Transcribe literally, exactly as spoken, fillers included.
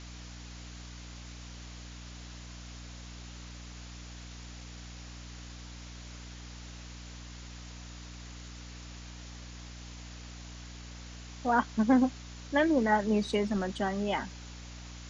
哇，那你呢？你学什么专业啊？